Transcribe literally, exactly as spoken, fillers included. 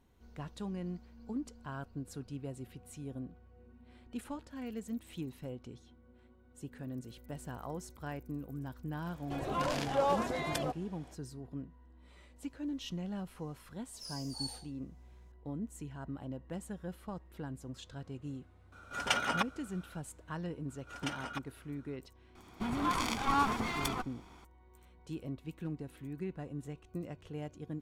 Gattungen und Arten zu diversifizieren. Die Vorteile sind vielfältig. Sie können sich besser ausbreiten, um nach Nahrung in einer Umgebung zu suchen. Sie können schneller vor Fressfeinden fliehen und sie haben eine bessere Fortpflanzungsstrategie. Heute sind fast alle Insektenarten geflügelt. Die Entwicklung der Flügel bei Insekten erklärt ihren